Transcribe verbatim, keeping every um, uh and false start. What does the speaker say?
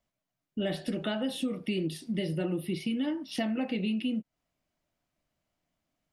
Les trucades sortints des de l'oficina sembla que vinguin...